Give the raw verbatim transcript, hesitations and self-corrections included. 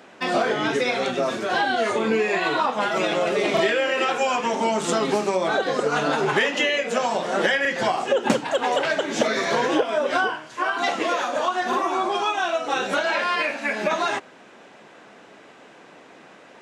Direi la foto con Salvatore. Vincenzo, vieni qua.